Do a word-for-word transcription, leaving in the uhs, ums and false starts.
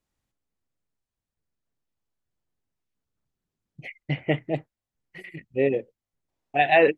ايه.